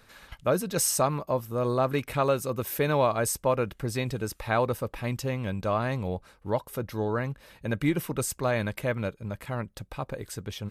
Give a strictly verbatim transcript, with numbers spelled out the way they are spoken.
Those are just some of the lovely colours of the whenua I spotted presented as powder for painting and dyeing or rock for drawing in a beautiful display in a cabinet in the current Te Papa exhibition